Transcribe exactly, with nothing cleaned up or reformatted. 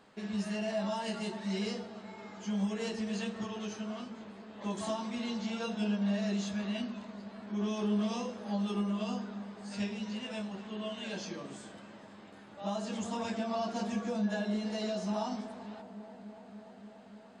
Bizlere emanet ettiği Cumhuriyetimizin kuruluşunun doksan birinci yıl dönümüne erişmenin gururunu, onurunu, sevincini ve mutluluğunu yaşıyoruz. Gazi Mustafa Kemal Atatürk önderliğinde yazılan